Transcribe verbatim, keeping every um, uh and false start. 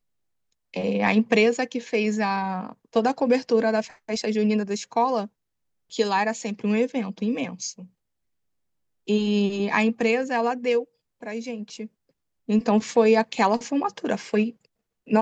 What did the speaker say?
É a empresa que fez a, toda a cobertura da festa junina da escola, que lá era sempre um evento imenso. E a empresa, ela deu pra gente. Então foi aquela formatura, foi,